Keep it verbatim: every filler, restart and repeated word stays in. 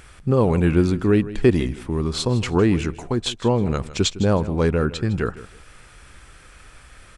No, and it is a great pity, for the sun's rays are quite strong enough just now to light our tinder.